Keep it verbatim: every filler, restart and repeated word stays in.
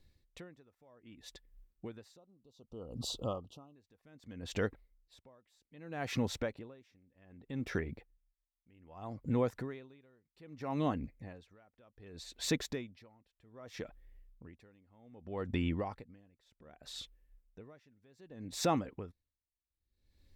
Turn to the Far East, where the sudden disappearance of China's defense minister sparks international speculation and intrigue. Meanwhile, North Korea leader Kim Jong-un has wrapped up his six-day jaunt to Russia, returning home aboard the Rocket Man Express. The Russian visit and summit with